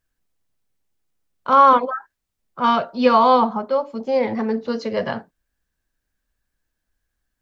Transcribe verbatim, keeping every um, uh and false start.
哦，那哦有好多福建人他们做这个的。